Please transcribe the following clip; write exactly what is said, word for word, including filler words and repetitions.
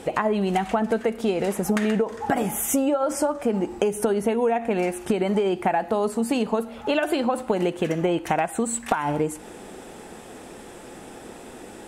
Adivina cuánto te quiero. Este es un libro precioso que estoy segura que les quieren dedicar a todos sus hijos y los hijos pues le quieren dedicar a sus padres.